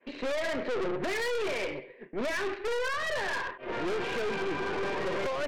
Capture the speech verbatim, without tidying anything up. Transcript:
Share until the very end! Meowsterata! We'll show you the fun